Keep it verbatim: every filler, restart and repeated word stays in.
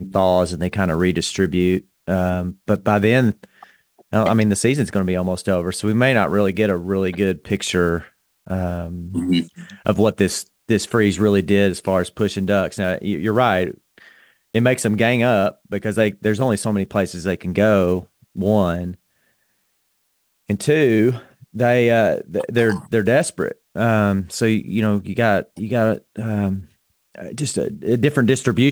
thaws and they kind of redistribute. Um, but by then, I mean, the season's going to be almost over, so we may not really get a really good picture um, mm-hmm. of what this this freeze really did as far as pushing ducks. Now, you're right; it makes them gang up because they there's only so many places they can go. One and two, they uh, they're they're desperate. Um, so you know, you got you got um, just a, a different distribution.